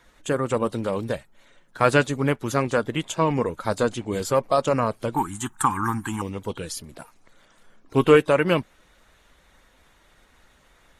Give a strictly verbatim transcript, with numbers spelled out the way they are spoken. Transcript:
째로 접어든 가운데 가자지구 내 부상자들이 처음으로 가자지구에서 빠져나왔다고 이집트 언론 등이 오늘 보도했습니다. 보도에 따르면